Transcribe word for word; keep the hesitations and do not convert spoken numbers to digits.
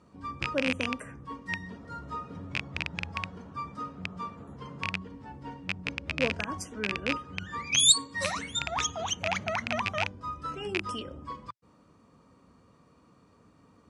What do you think? Well, that's rude. Thank you.